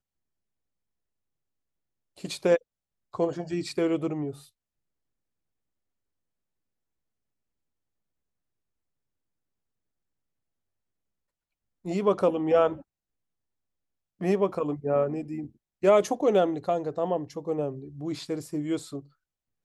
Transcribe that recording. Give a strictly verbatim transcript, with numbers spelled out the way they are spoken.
Hiç de konuşunca hiç de öyle durmuyorsun. İyi bakalım yani. İyi bakalım ya, ne diyeyim. Ya çok önemli kanka, tamam, çok önemli. Bu işleri seviyorsun.